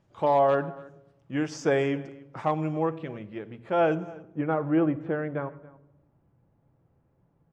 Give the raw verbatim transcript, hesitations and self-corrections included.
card, you're saved. How many more can we get? Because you're not really tearing down